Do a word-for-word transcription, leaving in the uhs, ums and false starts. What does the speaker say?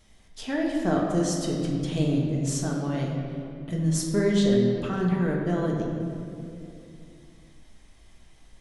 Carrie felt this to contain, in some way, an aspersion upon her ability.